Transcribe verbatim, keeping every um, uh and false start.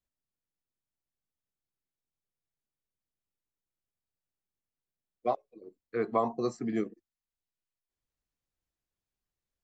OnePlus. Evet, OnePlus'ı biliyorum.